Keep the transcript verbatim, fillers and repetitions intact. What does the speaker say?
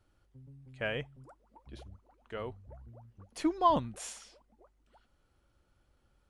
Okay. Just go. Two months!